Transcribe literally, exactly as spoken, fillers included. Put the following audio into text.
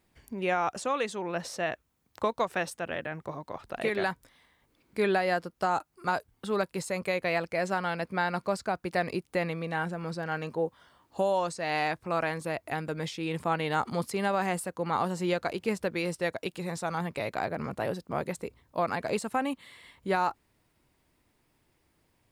Ja se oli sulle se koko festareiden kohokohta, eikä? Kyllä. Kyllä, ja tota, mä sullekin sen keikan jälkeen sanoin, että mä en ole koskaan pitänyt itteeni minään semmosena niinku H C, Florence and the Machine fanina, mutta siinä vaiheessa, kun mä osasin joka ikistä biisistä, joka ikisen sanan sen keikan aikana, mä tajusin, että mä oikeasti oon aika iso fani. Ja